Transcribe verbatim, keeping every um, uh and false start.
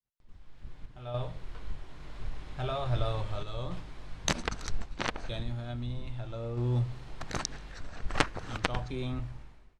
Hello, hello, hello, hello. Can you hear me? Hello. I'm talking.